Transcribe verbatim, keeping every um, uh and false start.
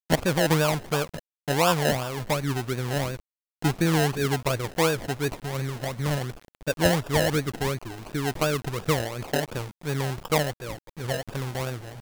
After holding on for a long while without either giving way, the Athenians, aided by their horse of rich one who had known that once Waldeck the Corinthians, who retired to the hill and fought him, remained quiet there, exhausted and blinded.